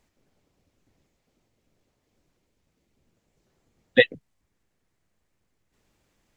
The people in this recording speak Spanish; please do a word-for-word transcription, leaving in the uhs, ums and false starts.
Pe-